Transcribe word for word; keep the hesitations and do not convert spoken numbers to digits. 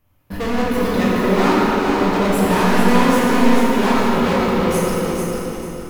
findet sich der Chor, der des Dankesdienstes flach bedeckt ist.